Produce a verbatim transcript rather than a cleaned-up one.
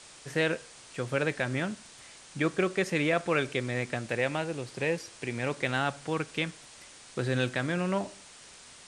ser chofer de camión. Yo creo que sería por el que me decantaría más de los tres. Primero que nada porque pues en el camión uno